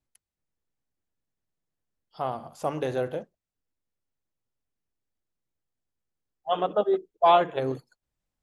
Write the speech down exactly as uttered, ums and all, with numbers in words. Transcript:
हाँ, सम डेजर्ट है। हाँ मतलब एक पार्ट है उस।